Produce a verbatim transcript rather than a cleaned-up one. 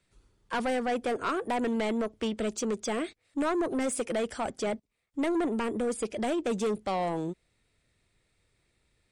អ្វីអ្វីទាំងអស់ដែលមិនមែនមកពីព្រះជាម្ចាស់នាំមកនៅសេចក្តីខកចិត្តនិងមិនបានដោយសេចក្តីដែលយើងពង